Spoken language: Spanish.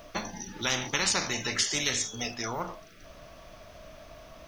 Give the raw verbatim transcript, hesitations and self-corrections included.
La empresa de textiles Meteor